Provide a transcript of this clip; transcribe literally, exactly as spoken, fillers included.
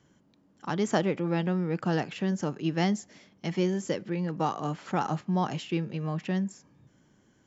are they subject to random recollections of events and faces that bring about a flood of more extreme emotions